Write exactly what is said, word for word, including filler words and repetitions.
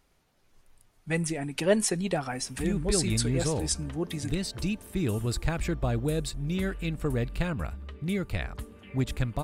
Wenn sie eine Grenze niederreißen will, muss sie zuerst wissen, wo diese... This deep field was captured by Webb's near-infrared camera, NIRCam, which combines